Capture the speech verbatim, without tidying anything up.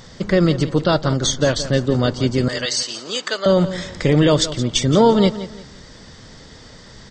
депутатом Государственной Думы от «Единой России» Никоновым, кремлевскими чиновниками.